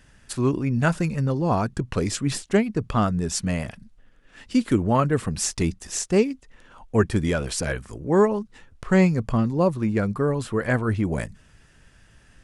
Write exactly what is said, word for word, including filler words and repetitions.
absolutely nothing in the law to place restraint upon this man. He could wander from state to state or to the other side of the world, preying upon lovely young girls wherever he went.